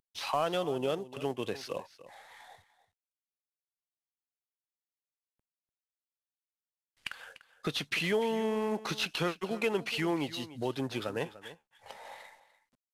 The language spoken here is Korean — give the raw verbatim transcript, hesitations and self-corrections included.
사 년, 오 년 그 정도 됐어. 그치, 비용, 그치, 결국에는 비용이지, 뭐든지 간에.